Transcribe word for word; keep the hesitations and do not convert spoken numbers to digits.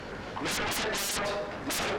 Mehmet